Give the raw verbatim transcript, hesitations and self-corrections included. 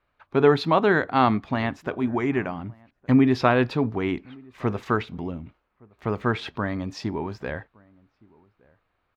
But there were some other um, plants that we waited on, and we decided to wait for the first bloom, for the first spring, and see what was there.